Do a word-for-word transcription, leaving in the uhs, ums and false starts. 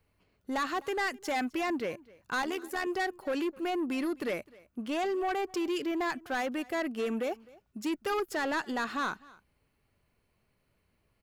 ᱞᱟᱦᱟᱛᱮᱱᱟᱜ champion ᱨᱮ Alexander Khalifman ᱵᱤᱨᱩᱫᱷ ᱨᱮ ᱜᱮᱞ ᱢᱚᱬᱮ ᱴᱤᱲᱤᱡ ᱨᱮᱱᱟᱜ ᱴᱨᱟᱭᱵᱮᱠᱟᱨ ᱜᱮᱢ ᱨᱮ ᱡᱤᱛᱟᱹᱣ ᱪᱟᱞᱟᱜ ᱞᱟᱦᱟ